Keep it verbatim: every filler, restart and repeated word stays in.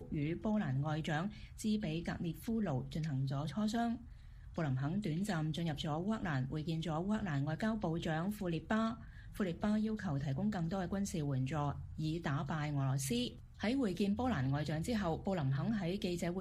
與波蘭外長茲比格列夫盧進行咗磋商。布林肯短暫進入咗烏克蘭，會見咗烏克蘭外交部長庫列巴。庫列巴要求提供更多嘅軍事援助，以打敗俄羅斯。喺會見波蘭外長之後，布林肯喺記者會